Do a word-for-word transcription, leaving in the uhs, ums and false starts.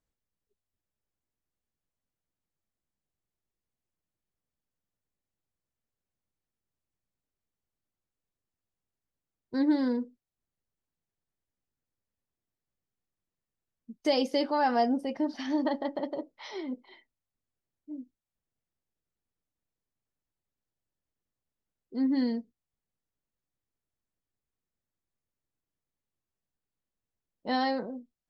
Uhum. Sei, sei como é, mas não sei cantar. Uhum. Ai,